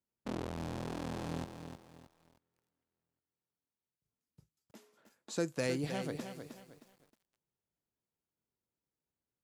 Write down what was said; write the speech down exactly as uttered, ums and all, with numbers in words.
So there you have it.